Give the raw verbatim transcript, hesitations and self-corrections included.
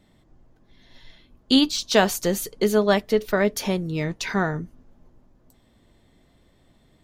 Each justice is elected for a ten-year term.